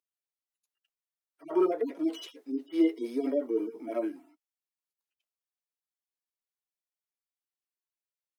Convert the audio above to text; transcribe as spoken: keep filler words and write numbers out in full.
Kabulade nitie e yo rabolo maralum.